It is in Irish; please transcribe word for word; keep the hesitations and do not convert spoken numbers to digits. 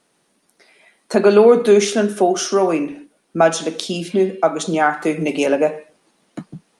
Tá go leor dúshlann fós romhainn, maidir le cíbhnú agus neartú na Gaeilge.